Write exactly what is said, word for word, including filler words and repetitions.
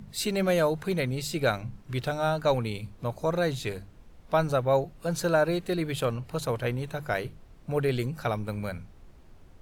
सिनेमायाव फैनायनि सिगां बिथाङा गावनि नखर रायजो पान्जाबआव ओनसोलारि टेलीभिजन फोसावथायनि थाखाय मडेलिं खालामदोंमोन।